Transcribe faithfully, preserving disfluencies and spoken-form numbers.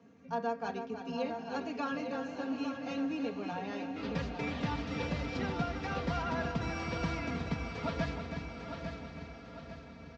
अदाकारी की है ਅਤੇ गाने का संगीत एनवी ने बनाया है।